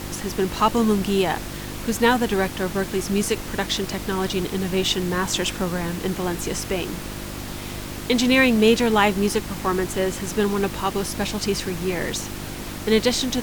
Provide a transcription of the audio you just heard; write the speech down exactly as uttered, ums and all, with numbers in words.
has been Pablo Munguia, who's now the director of Berklee's Music Production Technology and Innovation Master's Program in Valencia, Spain. Engineering major live music performances has been one of Pablo's specialties for years. In addition to